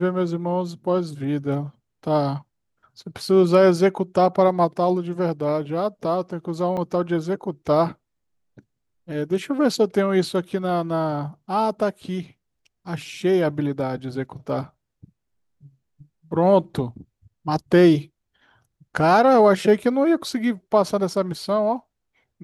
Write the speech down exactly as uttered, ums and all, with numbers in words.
Ver meus irmãos pós-vida. Tá. Você precisa usar executar para matá-lo de verdade. Ah, tá. Tem que usar um tal de executar. É, deixa eu ver se eu tenho isso aqui na, na... Ah, tá aqui. Achei a habilidade executar. Pronto. Matei. Cara, eu achei que eu não ia conseguir passar dessa missão, ó.